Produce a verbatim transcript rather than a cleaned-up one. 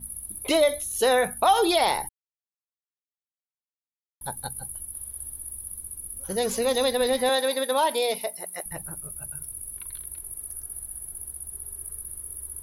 Did it, sir? Oh, yeah!